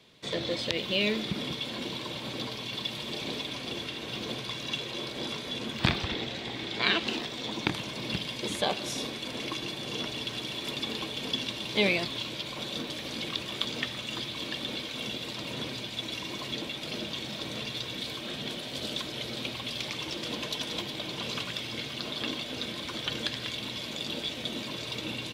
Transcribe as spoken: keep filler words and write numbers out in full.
Set this right here. This sucks. There we go.